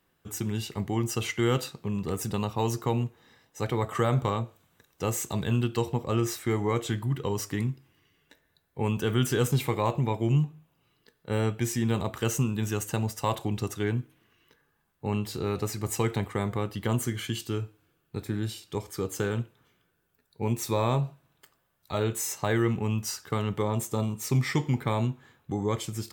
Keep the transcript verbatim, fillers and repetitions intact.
ziemlich am Boden zerstört. Und als sie dann nach Hause kommen, sagt aber Cramper, dass am Ende doch noch alles für Virgil gut ausging. Und er will zuerst nicht verraten, warum, äh, bis sie ihn dann erpressen, indem sie das Thermostat runterdrehen. Und äh, das überzeugt dann Cramper, die ganze Geschichte natürlich doch zu erzählen. Und zwar, als Hiram und Colonel Burns dann zum Schuppen kamen, wo Virgil sich